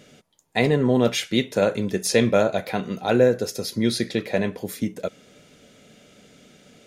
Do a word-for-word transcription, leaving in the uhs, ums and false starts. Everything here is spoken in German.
Einen Monat später, im Dezember, erkannten alle, dass das Musical keinen Profit ab